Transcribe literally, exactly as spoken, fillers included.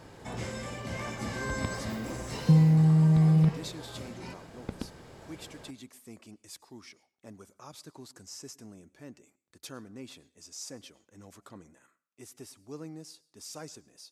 Conditions change without notice. Quick strategic thinking is crucial, and with obstacles consistently impending, determination is essential in overcoming them. It's this willingness, decisiveness,